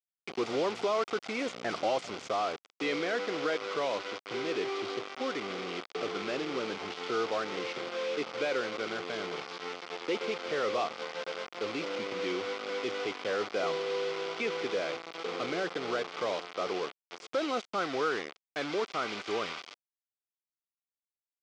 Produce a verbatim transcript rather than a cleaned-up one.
With warm flour tortillas and awesome sides, the American Red Cross is committed to supporting the needs of the men and women who serve our nation, its veterans and their families. They take care of us. The least we can do is take care of them. Give today. American Red Cross dot org. Spend less time worrying and more time enjoying.